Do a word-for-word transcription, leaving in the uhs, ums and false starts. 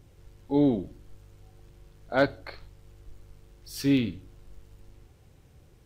او اك سي